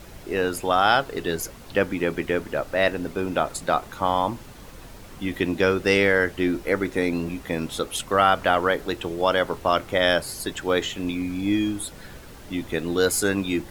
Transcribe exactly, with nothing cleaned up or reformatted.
is live. It is w w w dot bad in the boondocks dot com. You can go there, do everything. You can subscribe directly to whatever podcast situation you use. You can listen. You